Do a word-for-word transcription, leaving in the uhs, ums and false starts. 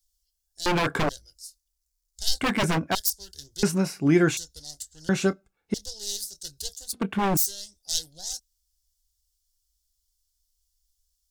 and our commitments. Patrick is an expert in business, leadership, and entrepreneurship. He believes that the difference between saying, I want